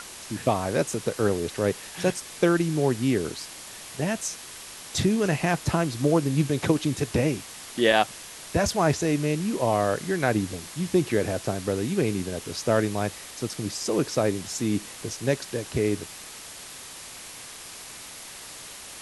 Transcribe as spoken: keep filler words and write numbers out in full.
sixty-five. That's at the earliest, right? So that's thirty more years. That's two and a half times more than you've been coaching today. Yeah. That's why I say, man, you are, you're not even, you think you're at halftime, brother. You ain't even at the starting line. So it's going to be so exciting to see this next decade